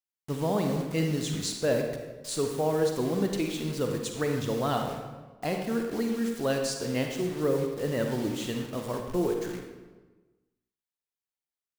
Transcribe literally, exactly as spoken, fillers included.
The volume, in this respect, so far as the limitations of its range allow, accurately reflects the natural growth and evolution of our poetry.